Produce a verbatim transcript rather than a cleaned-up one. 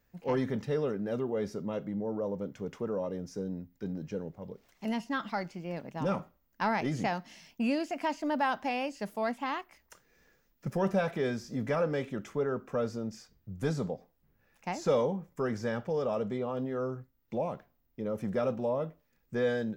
Okay. Or you can tailor it in other ways that might be more relevant to a Twitter audience than, than the general public. And that's not hard to do at all. No. All right. Easy. So use a custom about page. The fourth hack? The fourth hack is you've got to make your Twitter presence visible. Okay. So, for example, it ought to be on your blog. You know, if you've got a blog, then